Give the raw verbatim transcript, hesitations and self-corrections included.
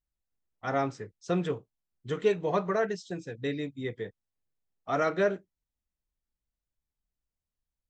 आराम से, समझो, जो कि एक बहुत बड़ा डिस्टेंस है डेली ये पे। और अगर